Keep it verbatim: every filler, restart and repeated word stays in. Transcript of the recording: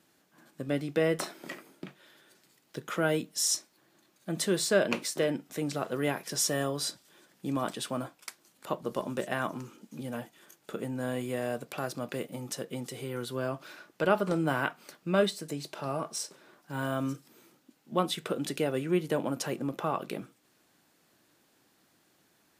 the Medibed, the crates, and to a certain extent things like the reactor cells. You might just want to pop the bottom bit out and, you know, put in the uh, the plasma bit into into here as well. But other than that, most of these parts, um, once you put them together, you really don't want to take them apart again.